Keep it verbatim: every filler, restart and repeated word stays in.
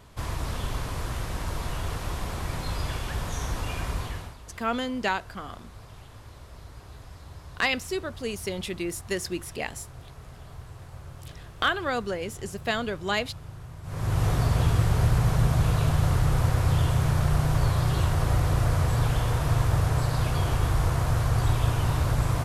common dot com. I am super pleased to introduce this week's guest. Ana Robles is the founder of Life.